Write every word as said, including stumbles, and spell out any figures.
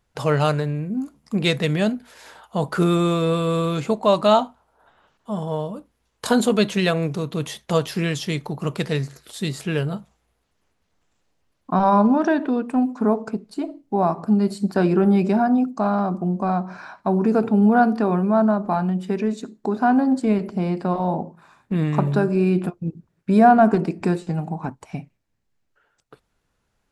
덜 하는 게 되면 어, 그 효과가 어, 탄소 배출량도 또 주- 더 줄일 수 있고 그렇게 될 수 있으려나? 아무래도 좀 그렇겠지? 와, 근데 진짜 이런 얘기 하니까 뭔가 아, 우리가 동물한테 얼마나 많은 죄를 짓고 사는지에 대해서 음, 갑자기 좀 미안하게 느껴지는 것 같아.